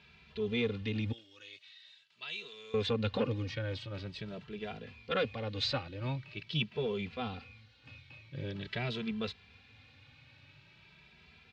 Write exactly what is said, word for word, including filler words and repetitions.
verde livore, ma io sono d'accordo che non c'è nessuna sanzione da applicare, però è paradossale, no? Che chi poi fa, eh, nel caso di Bastoni,